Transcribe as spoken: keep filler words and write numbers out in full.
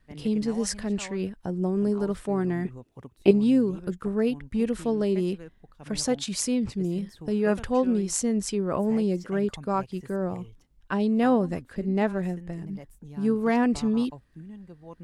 came to this country, a lonely little foreigner, and you, a great, beautiful lady, for such you seem to me, that you have told me since you were only a great gawky girl. I know that could never have been. You ran to meet